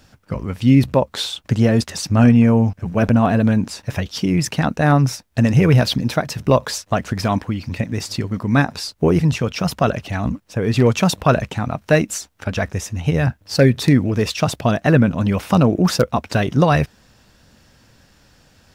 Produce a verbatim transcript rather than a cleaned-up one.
We've got reviews box, videos, testimonial, a webinar element, F A Qs, countdowns. And then here we have some interactive blocks. Like for example, you can connect this to your Google Maps or even to your Trustpilot account. So as your Trustpilot account updates, if I drag this in here, so too will this Trustpilot element on your funnel also update live.